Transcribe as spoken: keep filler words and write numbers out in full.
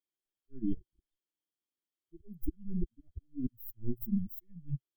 thirty acres. So they joined the property themselves and their family